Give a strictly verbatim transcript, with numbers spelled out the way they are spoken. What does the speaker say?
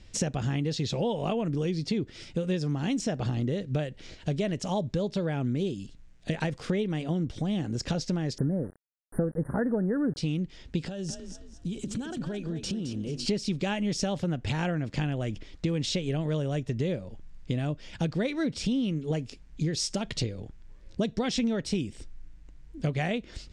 mindset behind it. So you say, oh, I want to be lazy too. There's a mindset behind it. But again, it's all built around me. I've created my own plan that's customized to me. So it's hard to go in your routine because it's not a great routine. It's just you've gotten yourself in the pattern of kind of like doing shit you don't really like to do. You know, a great routine, like you're stuck to, like brushing your teeth. Okay.